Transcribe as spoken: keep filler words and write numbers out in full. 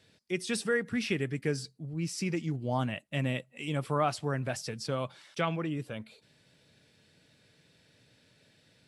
it's just very appreciated because we see that you want it, and it, you know, for us, we're invested. So John, what do you think?